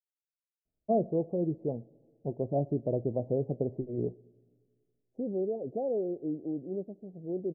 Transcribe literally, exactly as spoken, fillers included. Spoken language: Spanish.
Ah, eso fue edición. O cosas así para que pase desapercibido. Sí, podría, claro, y- y uno se hace esa pregunta y